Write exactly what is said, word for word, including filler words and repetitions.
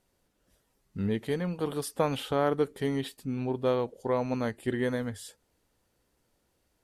Мекеним Кыргызстан шаардык кеңештин мурдагы курамына кирген эмес.